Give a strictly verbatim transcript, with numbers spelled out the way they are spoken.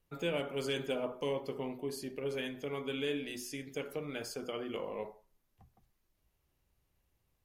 rappresenta il rapporto con cui si presentano delle ellissi interconnesse tra di loro.